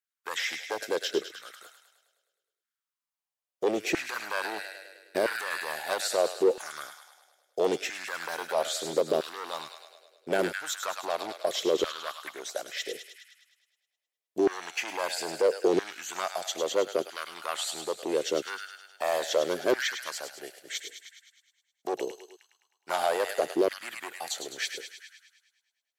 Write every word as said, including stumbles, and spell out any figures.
ve şiddetle çırpınırdı. on iki ildən bəri hər dəqiqə, hər saat bu ana, on iki ildən bəri qarşısında bağlı olan mənhus qapıların açılacağı vaxtı gözləmişdi. Bu on iki il ərzində onun üzünə açılacaq qapıların qarşısında duyacağı həyəcanı həmişə təsəvvür etmişdir. Budur, nəhayət qapılar bir-bir açılmışdır.